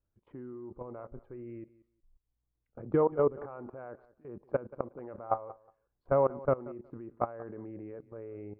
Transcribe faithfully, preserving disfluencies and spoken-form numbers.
to Bon Appetit. I don't know the context. It said something about so-and-so needs to be fired immediately.